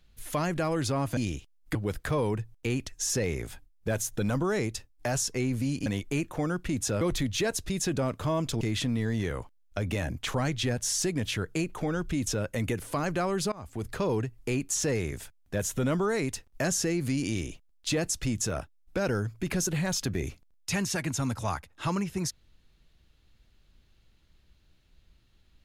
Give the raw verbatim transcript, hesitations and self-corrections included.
five dollars off E with code eight save. That's the number eight, S A V E, any eight-corner pizza. Go to jets pizza dot com to location near you. Again, try Jet's signature eight-corner pizza and get five dollars off with code eight save. That's the number eight, S A V E. Jet's Pizza. Better because it has to be. Ten seconds on the clock. How many things...